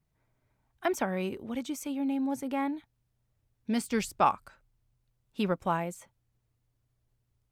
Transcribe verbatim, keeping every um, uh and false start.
I'm sorry, what did you say your name was again? Mister Spock, he replies.